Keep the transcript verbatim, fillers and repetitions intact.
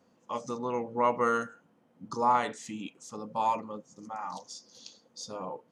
of the little rubber glide feet for the bottom of the mouths. So